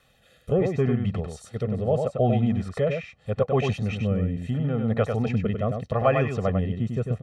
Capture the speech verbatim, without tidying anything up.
про историю Битлз, который назывался All You Need Is Cash. Это очень смешной фильм, мне кажется, он очень британский, провалился в Америке, естественно.